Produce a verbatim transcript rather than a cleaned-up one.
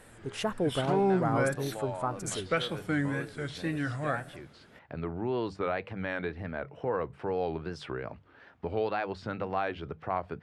The chapel bell roused me from fantasy. A special thing that's in your heart. And the rules that I commanded him at Horeb for all of Israel. Behold, I will send Elijah the prophet